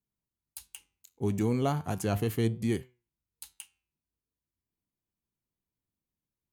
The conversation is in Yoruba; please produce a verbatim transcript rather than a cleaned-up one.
òjò ńlá àti afẹ́fẹ́ díẹ̀.